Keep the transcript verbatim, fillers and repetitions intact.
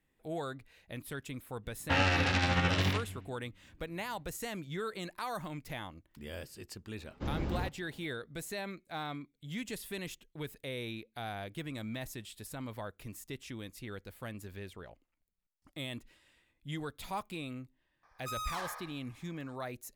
org and searching for Bassem, our first recording. But now, Bassem, you're in our hometown. Yes, it's a pleasure. I'm glad you're here. Bassem, um, you just finished with a uh, giving a message to some of our constituents here at the Friends of Israel. And you were talking as a Palestinian human rights